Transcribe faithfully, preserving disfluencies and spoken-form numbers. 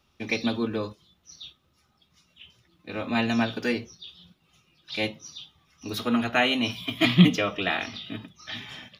Yung kahit magulo. Pero mahal na mahal ko to eh. Kahit gusto ko nang katayin eh. Joke lang.